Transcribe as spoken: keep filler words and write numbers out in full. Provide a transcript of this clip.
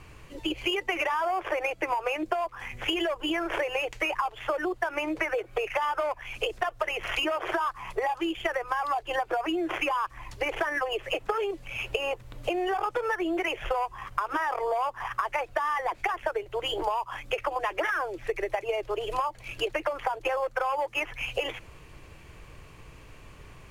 veintisiete grados en este momento, cielo bien celeste, absolutamente despejado, está preciosa la Villa de Merlo aquí en la provincia de San Luis. Estoy eh, en la rotonda de ingreso a Merlo, acá está la Casa del Turismo, que es como una gran Secretaría de Turismo, y estoy con Santiago Trovo, que es el